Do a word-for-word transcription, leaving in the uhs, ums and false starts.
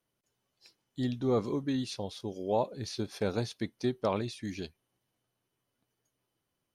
Ils doivent obéissance au roi et se faire respecter par les sujets.